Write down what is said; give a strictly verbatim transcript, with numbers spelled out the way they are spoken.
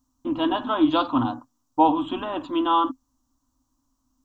اینترنت را ایجاد کند. با حصول اطمینان